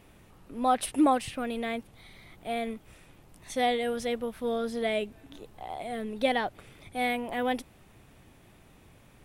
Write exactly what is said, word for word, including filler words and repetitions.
March March twenty-ninth, and said it was April Fool's Day. Um, get out, and I went. To